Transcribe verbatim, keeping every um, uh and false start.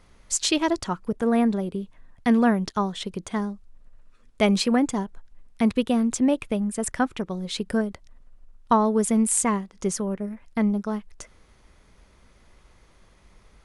She had a talk with the landlady and learned all she could tell. Then she went up and began to make things as comfortable as she could. All was in sad disorder and neglect.